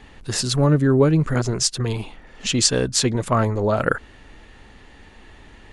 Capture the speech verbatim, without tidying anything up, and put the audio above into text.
"This is one of your wedding presents to me," she said, signifying the ladder.